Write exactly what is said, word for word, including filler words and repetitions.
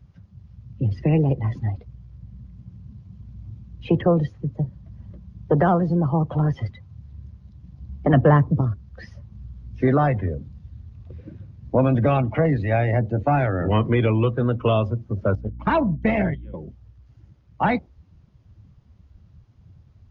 Yes, very late last night. She told us that the, the doll is in the hall closet. In a black box. She lied to you. Woman's gone crazy. I had to fire her. Want me to look in the closet, Professor? How dare you? I...